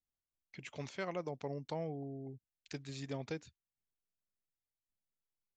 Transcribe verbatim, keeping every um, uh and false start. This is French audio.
que tu comptes faire là dans pas longtemps ou peut-être des idées en tête?